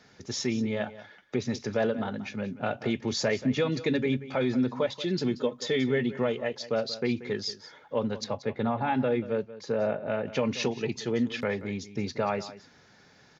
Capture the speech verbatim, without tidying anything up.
the senior business development management uh, people safe. And John's going to be posing the questions, and we've got two really great expert speakers on the topic. And I'll hand over to uh, John shortly to intro these these guys.